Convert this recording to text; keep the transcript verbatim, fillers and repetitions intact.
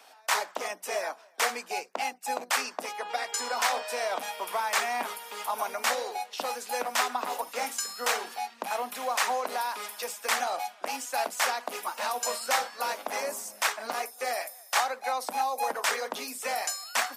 I can't tell. Let me get in too deep, take her back to the hotel. But right now, I'm on the move. Show this little mama how a gangster groove. I don't do a whole lot, just enough. Lean side to side, keep my elbows up like this and like that. All the girls know where the real G's at.